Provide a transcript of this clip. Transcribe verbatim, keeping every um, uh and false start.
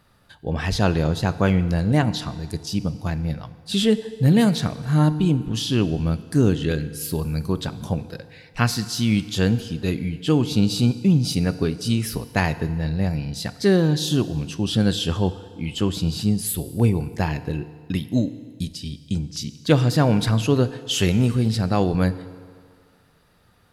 我们还是要聊一下关于能量场的一个基本观念哦。其实能量场它并不是我们个人所能够掌控的，它是基于整体的宇宙行星运行的轨迹所带来的能量影响。这是我们出生的时候宇宙行星所为我们带来的礼物以及印记。就好像我们常说的水逆会影响到我们